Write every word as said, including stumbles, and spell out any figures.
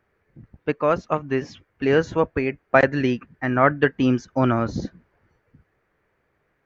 Because of this, players were paid by the league and not the team's owners.